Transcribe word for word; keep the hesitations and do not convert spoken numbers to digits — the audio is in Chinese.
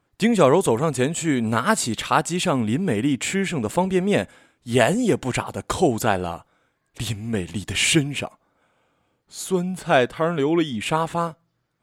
丁小柔走上前去，拿起茶几上林美丽吃剩的方便面，眼也不眨地扣在了林美丽的身上。酸菜汤流了一沙发，